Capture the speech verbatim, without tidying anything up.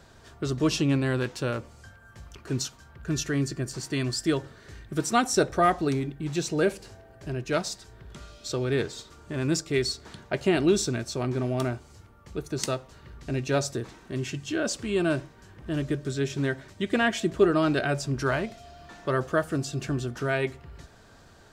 There's a bushing in there that uh, cons constrains against the stainless steel. If it's not set properly, you, you just lift and adjust, so it is. And in this case, I can't loosen it, so I'm going to want to lift this up and adjust it. And you should just be in a in a good position there. You can actually put it on to add some drag, but our preference in terms of drag